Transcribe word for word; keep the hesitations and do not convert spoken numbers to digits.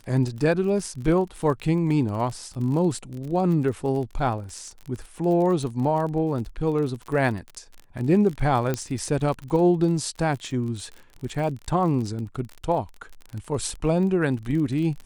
And Daedalus built for King Minos a most wonderful palace, with floors of marble and pillars of granite. And in the palace he set up golden statues, which had tongues and could talk. And for splendor and beauty